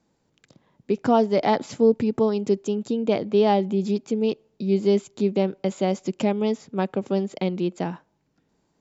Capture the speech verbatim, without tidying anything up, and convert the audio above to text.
because the apps fool people into thinking that they are legitimate users give them access to cameras microphones and data